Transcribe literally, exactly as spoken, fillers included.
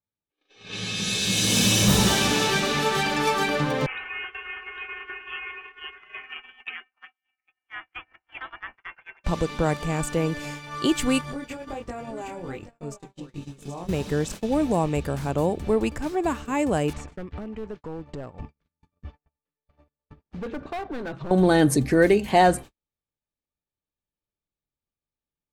Public Broadcasting. Each week, we're joined by Donna Lowry, host of G P D's Lawmakers for Lawmaker Huddle, where we cover the highlights from under the Gold Dome. The Department of Homeland Security has